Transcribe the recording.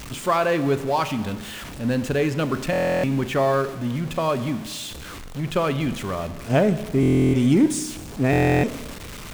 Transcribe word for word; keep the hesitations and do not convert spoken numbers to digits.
Friday with Washington. And then today's number ten, which are the Utah Utes. Utah Utes, Rod. Hey, the, the Utes, man.